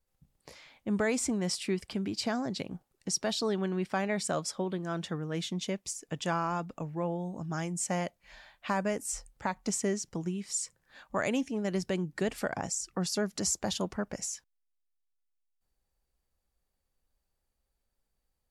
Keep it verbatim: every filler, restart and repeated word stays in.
Embracing this truth can be challenging, especially when we find ourselves holding on to relationships, a job, a role, a mindset, habits, practices, beliefs, or anything that has been good for us or served a special purpose.